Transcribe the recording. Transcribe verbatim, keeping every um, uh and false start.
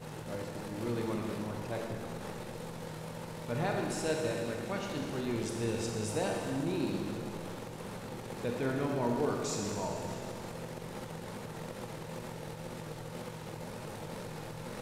right, if you really want to get more technical. But having said that, my question for you is this: does that mean that there are no more works involved?